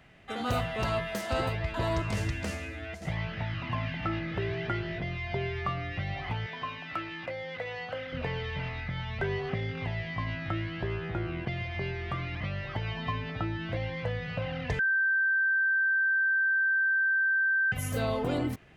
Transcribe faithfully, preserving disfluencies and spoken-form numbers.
The Mop Up Up Up. So in